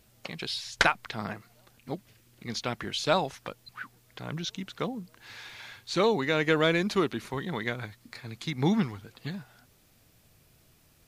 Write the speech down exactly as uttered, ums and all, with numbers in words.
Can't just stop time. Nope. You can stop yourself, but whew, time just keeps going. So we got to get right into it before, you know, we got to kind of keep moving with it. Yeah.